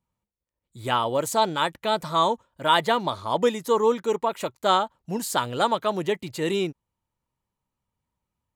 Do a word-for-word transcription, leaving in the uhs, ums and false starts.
ह्या वर्सा नाटकांत हांव राजा महाबलीचो रोल करपाक शकता म्हूण सांगलां म्हाका म्हज्या टीचरीन.